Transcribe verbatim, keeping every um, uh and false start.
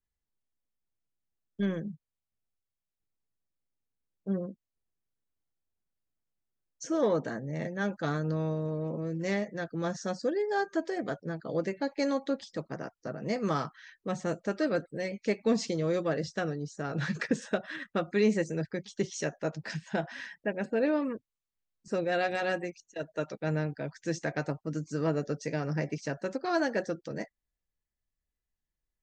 うん。うん。そうだね。なんかあのね、なんかまあさ、それが例えばなんかお出かけの時とかだったらね、まあ、まあさ、例えばね、結婚式にお呼ばれしたのにさ、なんかさ、まあプリンセスの服着てきちゃったとかさ、なんかそれはそうガラガラできちゃったとか、なんか靴下片っぽずつわざと違うの履いてきちゃったとかはなんかちょっとね、